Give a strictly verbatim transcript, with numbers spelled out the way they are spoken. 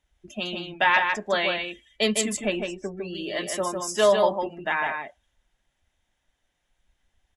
came back to play in two K three, and so I'm still hoping that